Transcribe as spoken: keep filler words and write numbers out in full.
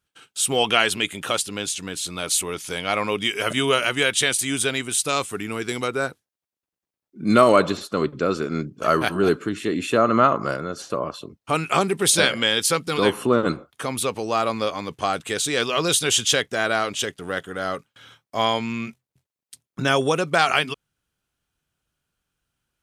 small guys making custom instruments and that sort of thing. I don't know. Do you, have you uh, have you had a chance to use any of his stuff, or do you know anything about that? No, I just know he does it, and I really appreciate you shouting him out, man. That's awesome. Hundred percent, man. It's something Go that Flynn. comes up a lot on the on the podcast. So yeah, our listeners should check that out and check the record out. Um, now, what about I?